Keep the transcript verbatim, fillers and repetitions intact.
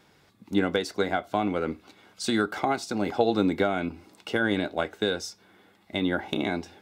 you know, basically have fun with them. So you're constantly holding the gun, carrying it like this, and your hand